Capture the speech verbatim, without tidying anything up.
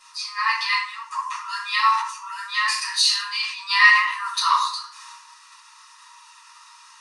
Cagno Populonia, Polonia, Stazione Lineare Notorto.